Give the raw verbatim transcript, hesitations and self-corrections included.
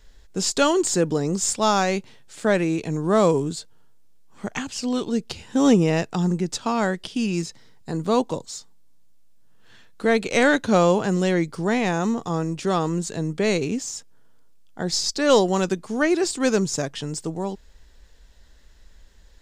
The Stone siblings, Sly, Freddie, and Rose, were absolutely killing it on guitar, keys, and vocals. Greg Errico and Larry Graham on drums and bass are still one of the greatest rhythm sections the world